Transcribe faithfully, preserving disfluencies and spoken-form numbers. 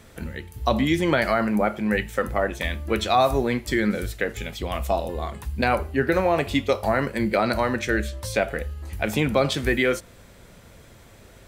rig. I'll be using my arm and weapon rig from Partisan, which I'll have a link to in the description if you want to follow along. Now, you're going to want to keep the arm and gun armatures separate. I've seen a bunch of videos